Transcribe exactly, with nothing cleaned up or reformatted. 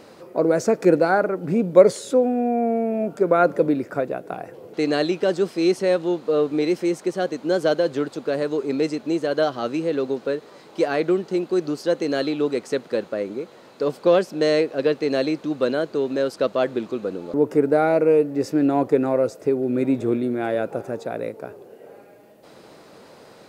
और वैसा किरदार भी बरसों के बाद कभी लिखा जाता है। तेनाली का जो फेस है वो आ, मेरे फेस के साथ इतना ज़्यादा जुड़ चुका है, वो इमेज इतनी ज़्यादा हावी है लोगों पर कि आई डोंट थिंक कोई दूसरा तेनाली लोग एक्सेप्ट कर पाएंगे। तो ऑफ कोर्स मैं अगर तेनाली टू बना तो मैं उसका पार्ट बिल्कुल बनूंगा। वो किरदार जिसमें नौ के नौ रस थे वो मेरी झोली में आ जाता था चारे का।